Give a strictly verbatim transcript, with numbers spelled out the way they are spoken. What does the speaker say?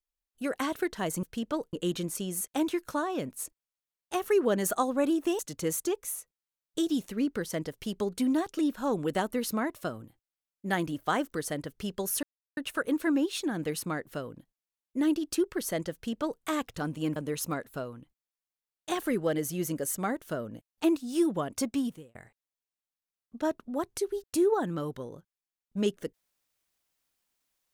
You're advertising people, agencies, and your clients. Everyone is already there. Statistics? eighty-three percent of people do not leave home without their smartphone. ninety-five percent of people search for information on their smartphone. ninety-two percent of people act on the on their smartphone. Everyone is using a smartphone, and you want to be there. But what do we do on mobile? Make the